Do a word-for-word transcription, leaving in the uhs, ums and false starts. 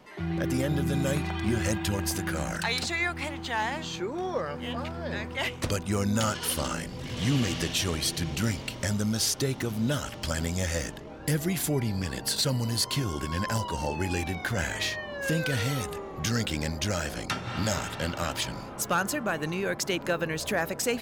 At the end of the night, you head towards the car. Are you sure you're okay to drive? Sure, I'm yeah. fine. Okay. But you're not fine. You made the choice to drink and the mistake of not planning ahead. Every forty minutes, someone is killed in an alcohol-related crash. Think ahead. Drinking and driving, not an option. Sponsored by the New York State Governor's Traffic Safety